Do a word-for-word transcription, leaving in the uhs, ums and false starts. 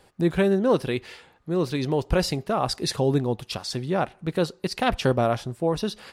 The Ukrainian military military's most pressing task is holding on to Chasiv Yar, because it's captured by Russian forces,